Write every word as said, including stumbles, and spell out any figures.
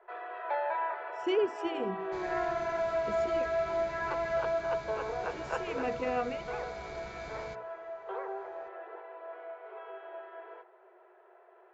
Sì, sì, sì, sì, sì, ma chiaramente.